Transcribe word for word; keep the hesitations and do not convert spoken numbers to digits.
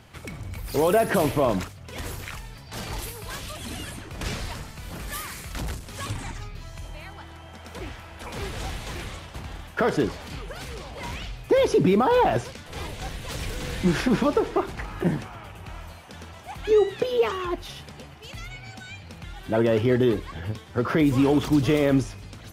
Where'd that come from? Curses! Damn, she beat my ass! What the fuck? You biatch! Now we gotta hear the her crazy old school jams.